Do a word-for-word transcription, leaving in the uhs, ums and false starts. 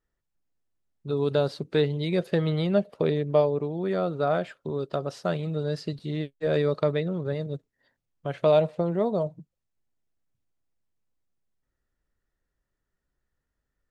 Do, da Superliga Feminina, que foi Bauru e Osasco. Eu tava saindo nesse dia e eu acabei não vendo. Mas falaram que foi um jogão.